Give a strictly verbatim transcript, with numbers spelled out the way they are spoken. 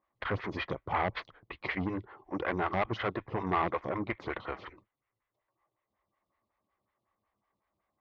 treffen sich der Papst, die Queen und ein arabischer Diplomat auf einem Gipfeltreffen.